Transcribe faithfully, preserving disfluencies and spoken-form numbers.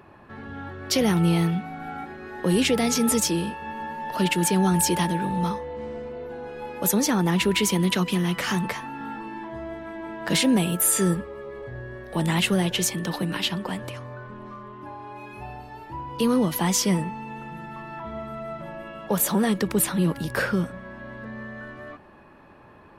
这两年我一直担心自己会逐渐忘记他的容貌，我总想要拿出之前的照片来看看，可是每一次我拿出来之前都会马上关掉，因为我发现我从来都不曾有一刻